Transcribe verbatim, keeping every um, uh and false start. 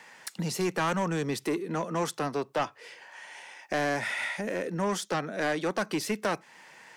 niin siitä anonyymisti no, nostan, tota, äh, nostan äh, jotakin sitaattia.